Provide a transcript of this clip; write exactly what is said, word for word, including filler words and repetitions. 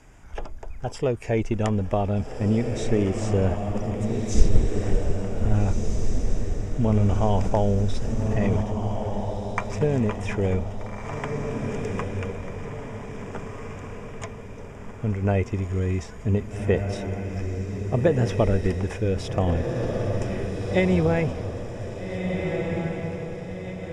That's located on the bottom, and you can see it's, uh, it's uh, one and a half holes out. Turn it through one hundred eighty degrees and it fits. I bet that's what I did the first time. Anyway,